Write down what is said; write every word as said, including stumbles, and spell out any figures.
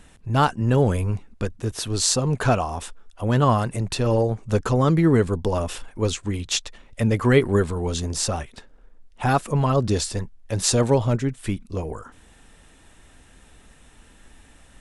Not knowing, but this was some cutoff, I went on until the Columbia River bluff was reached and the Great River was in sight, half a mile distant and several hundred feet lower.